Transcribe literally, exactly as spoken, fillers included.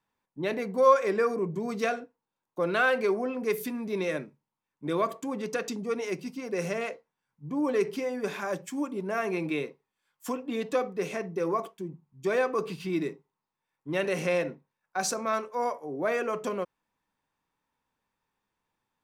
nyande goo e lewru duujal ko naange wulnge findini en nde waktuuji tati joni e kikiiɗe hee duule keewi haa cuuɗi naange nge fuɗɗii toɓde hedde waktu joyaɓo kikiiɗe. Nyande heen asamaan o waylotono